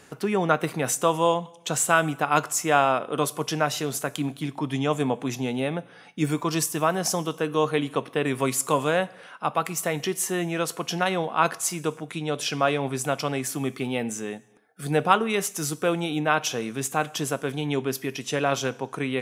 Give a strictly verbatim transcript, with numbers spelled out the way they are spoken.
Startują natychmiastowo, czasami ta akcja rozpoczyna się z takim kilkudniowym opóźnieniem i wykorzystywane są do tego helikoptery wojskowe, a Pakistańczycy nie rozpoczynają akcji, dopóki nie otrzymają wyznaczonej sumy pieniędzy. W Nepalu jest zupełnie inaczej. Wystarczy zapewnienie ubezpieczyciela, że pokryje